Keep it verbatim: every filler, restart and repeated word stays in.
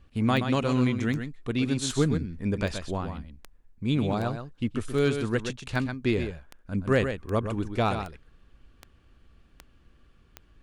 He might not only drink, but even swim in the best wine. Meanwhile, he prefers the wretched camp beer and bread rubbed with garlic.